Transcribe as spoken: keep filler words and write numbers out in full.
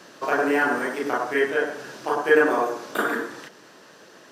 පරණියා නොහැකි තත්ත්වයට පත් වෙන බව